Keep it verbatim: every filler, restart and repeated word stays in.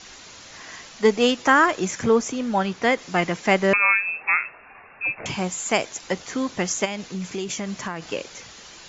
The data is closely monitored by the Federal Reserve, which has set a two percent inflation target.